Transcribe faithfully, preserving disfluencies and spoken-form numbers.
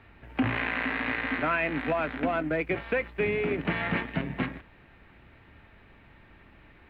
Nine plus one make it sixty.